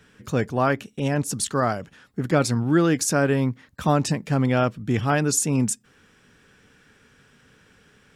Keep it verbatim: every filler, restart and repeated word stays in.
Click like and subscribe. We've got some really exciting content coming up behind the scenes.